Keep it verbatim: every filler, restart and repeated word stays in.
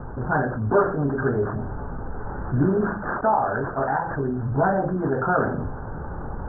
the sun is bursting into creation. These stars are actually, when a heat is occurring,